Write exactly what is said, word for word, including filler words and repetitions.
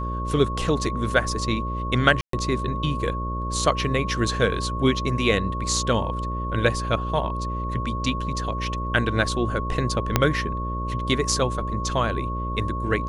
full of Celtic vivacity, imaginative and eager. Such a nature as hers would in the end be starved unless her heart could be deeply touched and unless all her pent-up emotion could give itself up entirely in the great